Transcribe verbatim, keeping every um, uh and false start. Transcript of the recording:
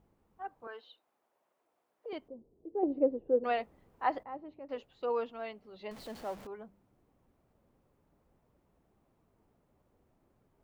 Ah, pois. Podia ter. E tu achas que essas pessoas não eram. Achas achas que essas pessoas não eram inteligentes nessa altura?